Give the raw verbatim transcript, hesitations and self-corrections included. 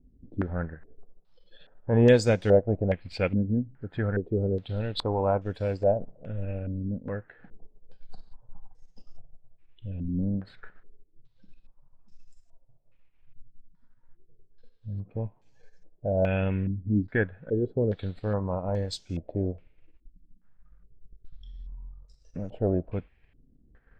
two hundred. And he has that directly connected sub menu, the two hundred, two hundred, two hundred, so we'll advertise that. Uh, network. And mask. Okay. Um, he's good. I just want to confirm uh, I S P too. I'm not sure we put